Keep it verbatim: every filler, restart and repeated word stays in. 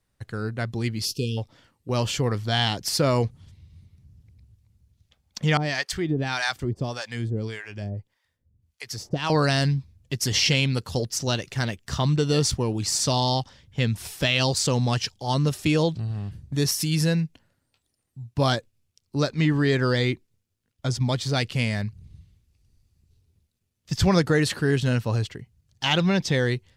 record. I believe he's still well short of that. So, you know, I, I tweeted out after we saw that news earlier today. It's a sour end. It's a shame the Colts let it kind of come to this where we saw him fail so much on the field mm-hmm. this season. But let me reiterate as much as I can. It's one of the greatest careers in N F L history. Adam Vinatieri